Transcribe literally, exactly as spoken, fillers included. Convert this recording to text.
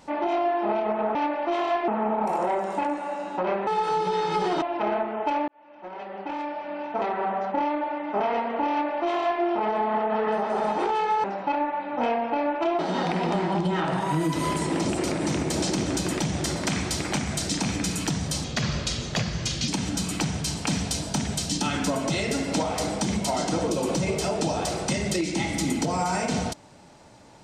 N Y, we are double O K L Y, and they ask me why.